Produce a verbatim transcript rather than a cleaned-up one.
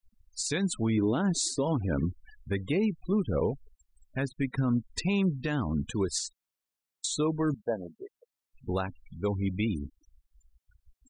Since we last saw him, the gay Pluto has become tamed down to a sober Benedict, black though he be.